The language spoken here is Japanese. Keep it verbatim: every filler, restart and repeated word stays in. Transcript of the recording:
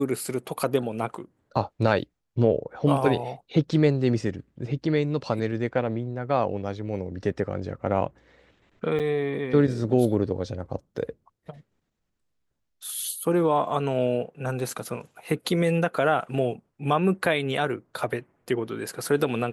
プルするとかでもなく。あ、ない。もう、本当にああ、壁面で見せる。壁面のパネルでからみんなが同じものを見てって感じやから、一人ずつえー、ゴーグルとかじゃなかった。それは、あの、何ですか、その、壁面だから、もう、真向かいにある壁っていうことですか？それともなん